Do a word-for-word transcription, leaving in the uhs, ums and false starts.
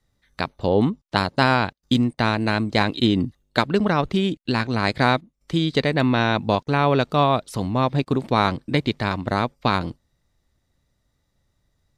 กับผมตาตาอินตานามยางอินกับเรื่องราวที่หลากหลายครับที่จะได้นำมาบอกเล่าแล้วก็ส่งมอบให้คุณผู้ฟังได้ติดตามรับฟัง